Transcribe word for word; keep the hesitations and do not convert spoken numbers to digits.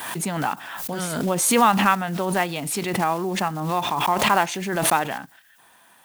境的。我、嗯、我希望他们都在演戏这条路上能够好好踏踏实实的发展。